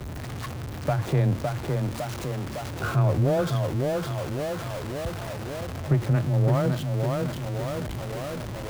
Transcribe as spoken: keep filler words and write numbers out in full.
Back in, back in, back in, back in. How it was, how it was, how it was, how it was, how it was. Reconnect my wires, my wires, my wires, my wires.